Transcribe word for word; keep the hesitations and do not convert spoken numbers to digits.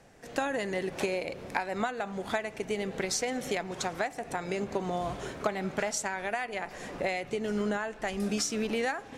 En el que además las mujeres que tienen presencia muchas veces también como con empresas agrarias eh, tienen una alta invisibilidad.